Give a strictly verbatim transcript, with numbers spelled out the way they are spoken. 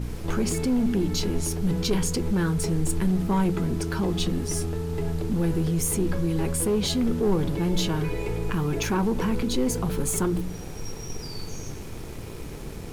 Pristine beaches, majestic mountains, and vibrant cultures. Whether you seek relaxation or adventure, our travel packages offer something